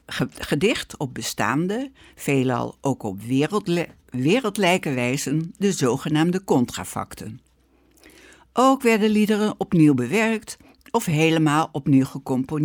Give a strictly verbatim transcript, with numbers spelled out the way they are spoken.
gedicht op bestaande, veelal ook op wereldle- wereldlijke wijzen, de zogenaamde contrafacten. Ook werden liederen opnieuw bewerkt of helemaal opnieuw gecomponeerd.